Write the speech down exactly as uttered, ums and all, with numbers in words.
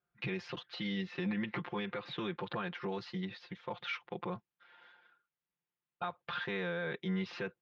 qu'elle est sortie. C'est limite le premier perso et pourtant elle est toujours aussi, si forte, je comprends pas. Après euh, Initiate